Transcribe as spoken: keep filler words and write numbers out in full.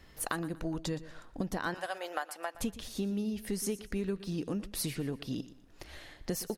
Angebote, unter anderem in Mathematik, Chemie, Physik, Biologie und Psychologie. Das